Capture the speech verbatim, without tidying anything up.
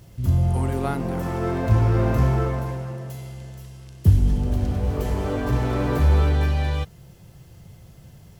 Orlando.